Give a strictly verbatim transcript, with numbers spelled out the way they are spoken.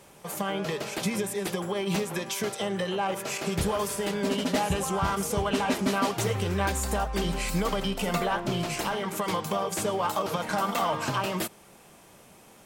Find it. Jesus is the way, he's the truth and the life. He dwells in me, that is why I'm so alive now. They cannot stop me, nobody can block me. I am from above, so I overcome all. I am